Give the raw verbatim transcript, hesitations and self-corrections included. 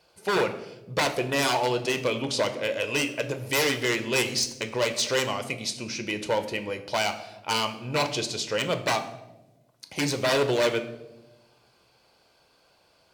forward. But for now, Oladipo looks like, a, at, least, at the very, very least, a great streamer. I think he still should be a twelve-team league player, um, not just a streamer, but he's available over